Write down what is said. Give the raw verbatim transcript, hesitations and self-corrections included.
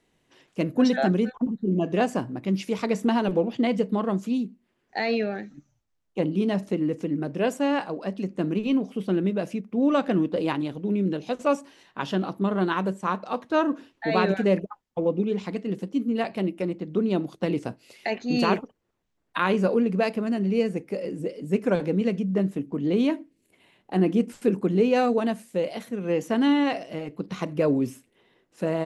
كان كل التمرين عندي في المدرسه، ما كانش في حاجه اسمها انا بروح نادي اتمرن فيه. ايوه كان لينا في في المدرسه اوقات للتمرين، وخصوصا لما يبقى في بطوله كانوا يعني ياخدوني من الحصص عشان اتمرن عدد ساعات اكتر، وبعد أيوة. كده يرجعوا يعوضوا لي الحاجات اللي فاتتني. لا كانت كانت الدنيا مختلفه. اكيد. انت عارفه، عايزه اقول لك بقى كمان انا ليا ذك... ذكرى جميله جدا في الكليه. انا جيت في الكليه وانا في اخر سنه كنت هتجوز، ف